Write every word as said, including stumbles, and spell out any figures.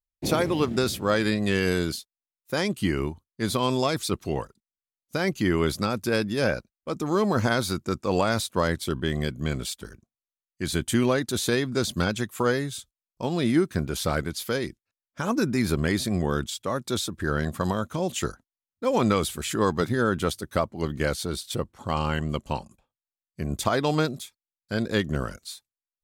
The title of this writing is, Thank You is on life support. Thank You is not dead yet, but the rumor has it that the last rites are being administered. Is it too late to save this magic phrase? Only you can decide its fate. How did these amazing words start disappearing from our culture? No one knows for sure, but here are just a couple of guesses to prime the pump. Entitlement and ignorance.